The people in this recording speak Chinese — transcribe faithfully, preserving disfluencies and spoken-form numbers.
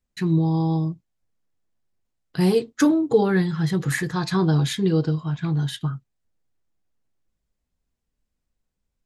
什么？哎，中国人好像不是他唱的，是刘德华唱的，是吧？